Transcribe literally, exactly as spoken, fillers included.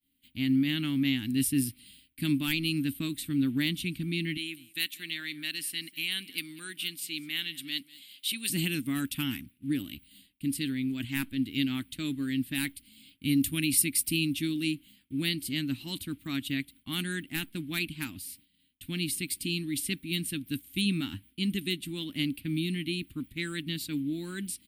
And man, oh man, this is combining the folks from the ranching community, veterinary medicine, and emergency management. She was ahead of our time, really, considering what happened in October. In fact, in twenty sixteen, Julie went and the Halter Project honored at the White House twenty sixteen recipients of the FEMA Individual and Community Preparedness Awards